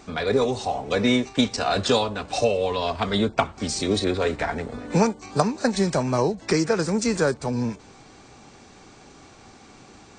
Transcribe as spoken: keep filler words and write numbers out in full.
唔係嗰啲好行嗰啲 Peter 啊 John 啊 Paul 咯，係咪要特別少少所以揀呢個名？我諗翻轉頭唔係好記得啦，總之就係同